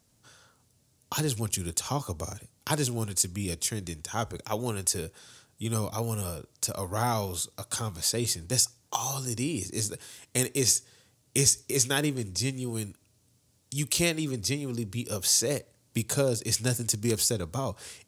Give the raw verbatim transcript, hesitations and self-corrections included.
I just want you to talk about it. I just want it to be a trending topic. I wanted to, you know, I want to to arouse a conversation. That's all it is. It's, and it's it's it's not even genuine. You can't even genuinely be upset because it's nothing to be upset about.